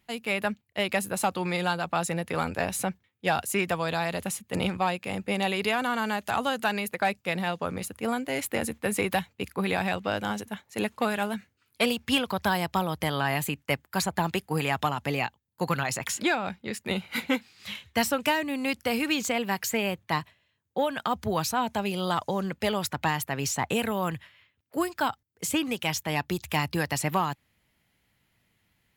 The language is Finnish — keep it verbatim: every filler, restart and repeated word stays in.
vaikeita, eikä sitä satu millään tapaa siinä tilanteessa. Ja siitä voidaan edetä sitten niihin vaikeimpiin. Eli ideana on aina, että aloitetaan niistä kaikkein helpoimmista tilanteista ja sitten siitä pikkuhiljaa helpotetaan sitä sille koiralle. Eli pilkotaan ja palotellaan ja sitten kasataan pikkuhiljaa palapeliä kokonaiseksi. Joo, just niin. Tässä on käynyt nyt hyvin selväksi se, että on apua saatavilla, on pelosta päästävissä eroon. Kuinka sinnikästä ja pitkää työtä se vaatii?